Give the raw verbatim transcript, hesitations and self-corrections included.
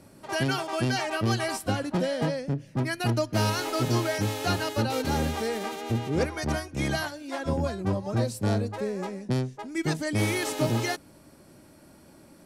De no volver a molestarte, ni andar tocando tu ventana para hablarte. Duerme tranquila, ya no vuelvo a molestarte. Vive feliz con quien